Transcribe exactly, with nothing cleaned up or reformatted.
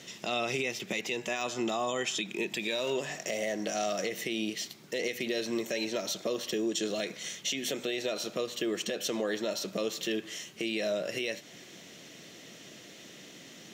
Uh, he has to pay ten thousand dollars to to go, and uh, if he if he does anything he's not supposed to, which is like shoot something he's not supposed to or step somewhere he's not supposed to, he uh, he has.